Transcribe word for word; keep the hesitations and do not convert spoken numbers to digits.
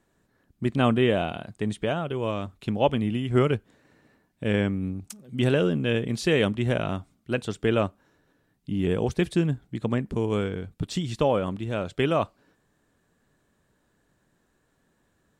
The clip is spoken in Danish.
Mit navn det er Dennis Bjerre, og det var Kim Robin, I lige hørte. Øhm, vi har lavet en, en serie om de her landsholdsspillere i øh, Aarhus Stiftstidende. Vi kommer ind på, øh, på ti historier om de her spillere.